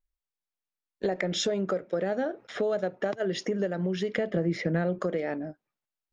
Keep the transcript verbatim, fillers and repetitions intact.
La cançó incorporada fou adaptada a l'estil de la música tradicional coreana.